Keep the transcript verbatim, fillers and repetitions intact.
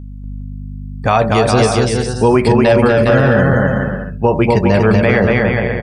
God gives us what we could never earn, what we could never merit.